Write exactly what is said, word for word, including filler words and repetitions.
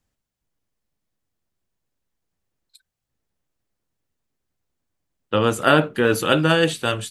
طب اسالك السؤال ده، مش مش